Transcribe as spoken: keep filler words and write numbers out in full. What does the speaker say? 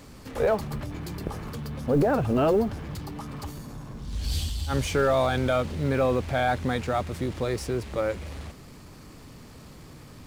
Well, we got us another one. I'm sure I'll end up middle of the pack, might drop a few places, but